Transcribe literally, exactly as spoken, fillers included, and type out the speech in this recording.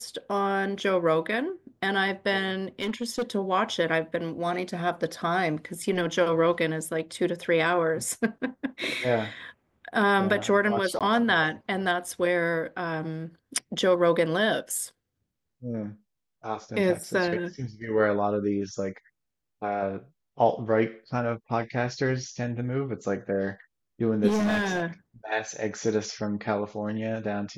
on Joe Rogan, and I've been interested to watch it. I've been wanting to have the time because, you know, Joe Rogan is like two to three hours. Yeah, Um, but yeah, I've Jordan was watched some on of that, and that's where um, Joe Rogan lives. it. Austin, Is Texas, right? uh, Seems to be where a lot of these like uh alt-right kind of podcasters tend to move. It's like they're doing this mass yeah, mass exodus from California down